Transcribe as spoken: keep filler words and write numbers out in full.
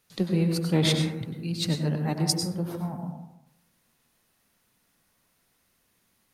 The waves crashed into each other. Alice thought of home.